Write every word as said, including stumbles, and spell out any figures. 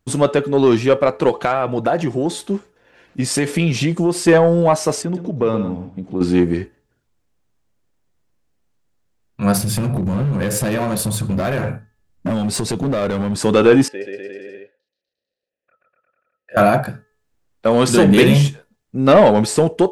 usa uma tecnologia pra trocar, mudar de rosto e você fingir que você é um assassino cubano, inclusive. Um assassino cubano? Essa aí é uma missão secundária? É uma missão secundária, é uma missão da D L C. Caraca. É uma Que missão doideira, bem. hein? Não, é uma missão